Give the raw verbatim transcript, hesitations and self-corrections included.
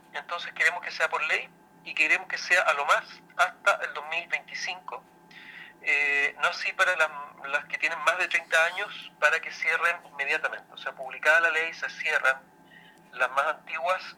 Entonces queremos que sea por ley y queremos que sea a lo más hasta el dos mil veinticinco, eh, no así para las, las que tienen más de treinta años, para que cierren inmediatamente. O sea, publicada la ley se cierran las más antiguas